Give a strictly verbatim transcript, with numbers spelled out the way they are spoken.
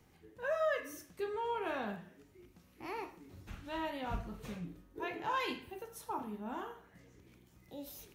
Oh, it's Gamora. Huh? Very odd looking. Oi, oi, paid o torri fo.